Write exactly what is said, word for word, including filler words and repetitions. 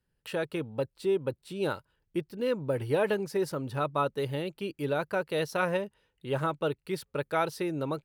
कक्षा के बच्चे-बच्चियाँ इतने बढ़िया ढंग से समझा पाते हैं कि इलाका कैसा है, यहाँ पर किस प्रकार से नमक